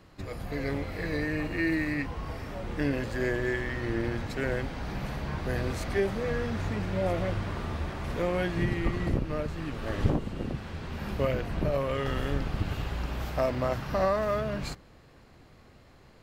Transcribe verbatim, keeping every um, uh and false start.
Mas que vem ficar tão ali, mas vem. But our, our my heart.